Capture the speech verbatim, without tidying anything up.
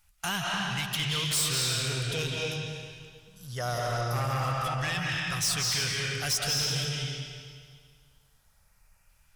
Ah, l'équinoxe d'automne. Il y a un problème parce que astronomie.